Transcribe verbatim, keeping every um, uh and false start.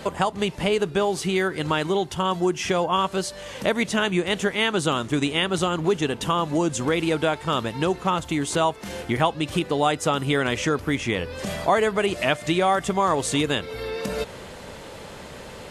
Help me pay the bills here in my little Tom Woods Show office every time you enter Amazon through the Amazon widget at tom woods radio dot com. At no cost to yourself, you help me keep the lights on here, and I sure appreciate it. All right, everybody, F D R tomorrow. We'll see you then.